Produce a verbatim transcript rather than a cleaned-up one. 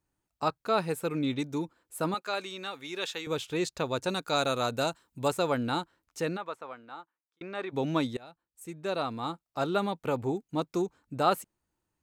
ಅಕ್ಕ ಹೆಸರು ನೀಡಿದ್ದು ಸಮಕಾಲೀನ ವೀರಶೈವ ಶ್ರೇಷ್ಠ ವಚನಕಾರರಾದ ಬಸವಣ್ಣ, ಚೆನ್ನಬಸವಣ್ಣ, ಕಿನ್ನರಿ ಬೊಮ್ಮಯ್ಯ, ಸಿದ್ದರಾಮ, ಅಲ್ಲಮಪ್ರಭು ಮತ್ತು ದಾಸಿ